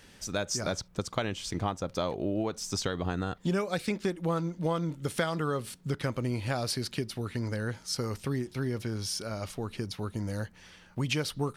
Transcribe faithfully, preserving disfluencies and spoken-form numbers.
So that's yeah. that's that's quite an interesting concept. Uh, what's the story behind that? You know, I think that one one the founder of the company has his kids working there. So three three of his uh, four kids working there. We just work